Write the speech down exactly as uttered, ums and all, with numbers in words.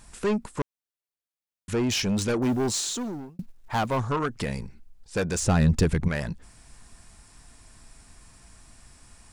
think for observations that we will soon have a hurricane, said the scientific man.